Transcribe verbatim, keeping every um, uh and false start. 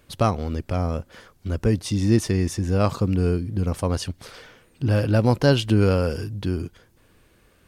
C'est pas, on n'est pas, on n'a pas utilisé ces, ces erreurs comme de, de l'information. La, l'avantage de, de